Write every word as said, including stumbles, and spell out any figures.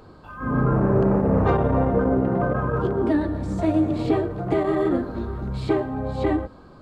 You gotta say shoot that up, shoot, shoot.